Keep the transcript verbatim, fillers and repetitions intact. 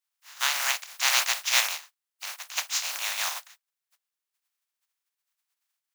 Heinrich Dennington Junior in Poughkeepsie, New York.